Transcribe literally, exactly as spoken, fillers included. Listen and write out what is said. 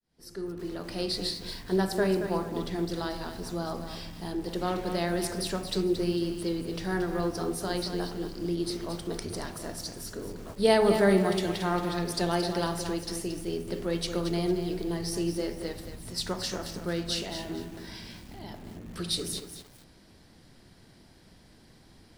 The school will be located, and that's very important in terms of L I H A F as well. Um, the developer there is constructing the, the internal roads on site, and that will lead ultimately to access to the school. Yeah, we're very much on target. I was delighted last week to see the, the bridge going in. You can now see the, the, the structure of the bridge, um, uh, which is